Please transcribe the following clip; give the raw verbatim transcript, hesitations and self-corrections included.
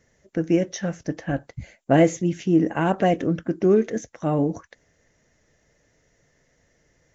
bewirtschaftet hat, weiß, wie viel Arbeit und Geduld es braucht.